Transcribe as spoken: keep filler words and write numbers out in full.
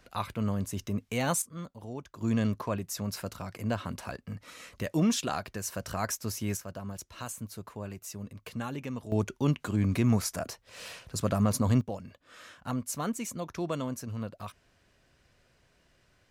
achtundneunzig den ersten rot-grünen Koalitionsvertrag in der Hand halten. Der Umschlag des Vertragsdossiers war damals passend zur Koalition in knalligem Rot und Grün gemustert. Das war damals noch in Bonn. Am zwanzigsten Oktober neunzehnhundertacht